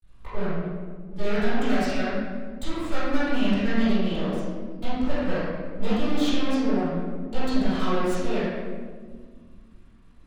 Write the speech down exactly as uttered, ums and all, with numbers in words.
Quote, "There undressed her, took from her hand her knitting needles, and put her, naked as she was born, into the hollow sphere."